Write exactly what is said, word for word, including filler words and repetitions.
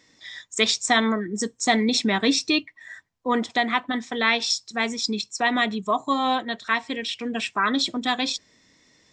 sechzehn, siebzehn nicht mehr richtig. Und dann hat man vielleicht, weiß ich nicht, zweimal die Woche eine Dreiviertelstunde Spanischunterricht.